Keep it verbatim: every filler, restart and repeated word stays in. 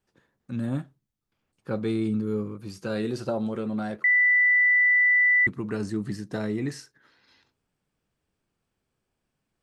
né? Acabei indo visitar eles, eu tava morando na época para o Brasil visitar eles.